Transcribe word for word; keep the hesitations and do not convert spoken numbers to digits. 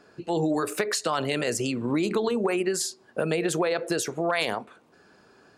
People who were fixed on him as he regally made his, uh, made his way up this ramp